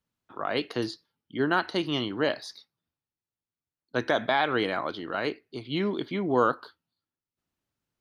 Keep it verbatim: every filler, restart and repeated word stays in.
right? Because you're not taking any risk. Like that battery analogy, right? If you if you work